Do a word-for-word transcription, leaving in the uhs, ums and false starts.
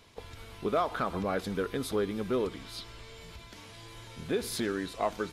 without compromising their insulating abilities. This series offers